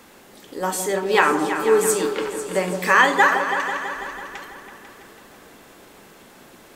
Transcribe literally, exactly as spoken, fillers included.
La serviamo così ben calda.